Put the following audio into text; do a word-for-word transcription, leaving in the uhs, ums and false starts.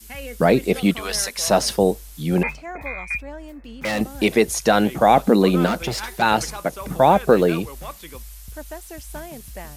right? If you do a successful unit, and if it's done properly, not just fast, but properly, Professor Science Bag.